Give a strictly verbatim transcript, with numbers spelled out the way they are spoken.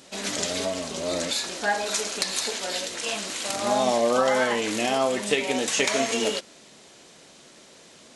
Alright, now we're taking the chicken from the